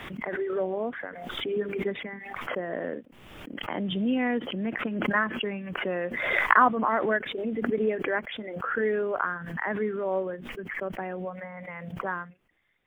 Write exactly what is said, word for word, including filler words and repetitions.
every role, from studio musicians to engineers to mixing to mastering to album artwork to music video direction and crew. Um, every role was, was filled by a woman, and um,